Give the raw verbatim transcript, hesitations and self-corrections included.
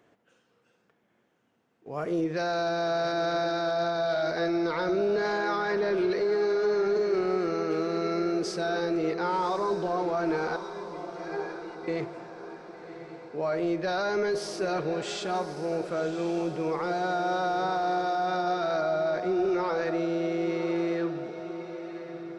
وإذا أنعمنا على الإنسان أعرض ونأى وإذا مسه الشر فذو دعاء عريض